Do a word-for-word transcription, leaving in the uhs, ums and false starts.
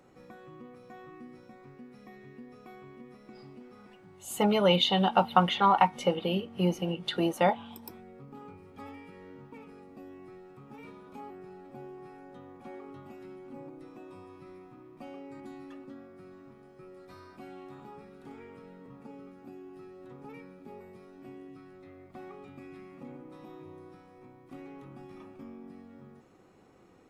Simulation of functional activity using a tweezer.